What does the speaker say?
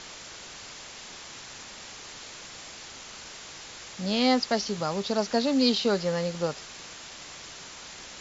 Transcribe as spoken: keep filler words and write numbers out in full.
Нет, спасибо. Лучше расскажи мне еще один анекдот.